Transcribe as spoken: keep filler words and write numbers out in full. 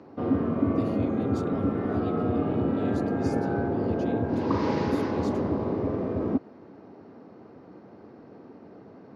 The humans along the Raleigh colony used this technology to begin space travel.